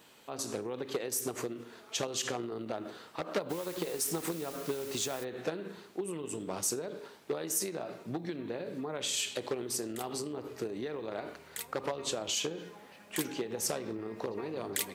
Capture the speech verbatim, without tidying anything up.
bahseder. Buradaki esnafın çalışkanlığından, hatta buradaki esnafın yaptığı ticaretten uzun uzun bahseder. Dolayısıyla bugün de Maraş ekonomisinin nabzının attığı yer olarak Kapalı Çarşı Türkiye'de saygınlığını korumaya devam etmek.